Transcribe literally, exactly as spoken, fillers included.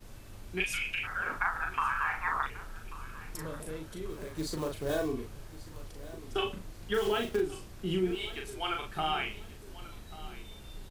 Listen. Well, thank you. Thank you so much for having me. So, your life is unique. It's one of a kind.